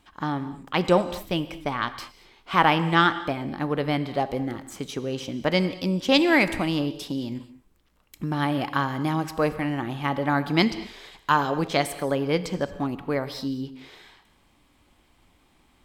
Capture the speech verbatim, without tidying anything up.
Um, I don't think that had I not been, I would have ended up in that situation. But in, in January of twenty eighteen, my uh, now ex-boyfriend and I had an argument, uh, which escalated to the point where he